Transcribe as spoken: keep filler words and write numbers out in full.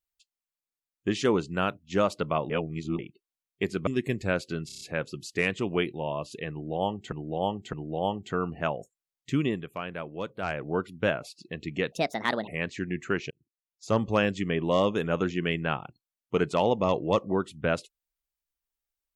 This show is not just about losing weight. It's about the contestants have substantial weight loss and long-term, long-term, long-term health. Tune in to find out what diet works best and to get tips on how to enhance your nutrition. Some plans you may love and others you may not, but it's all about what works best.